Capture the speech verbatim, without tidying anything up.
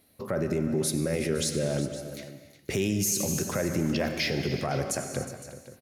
Credit Impulse measures the pace of the credit injection to the private sector.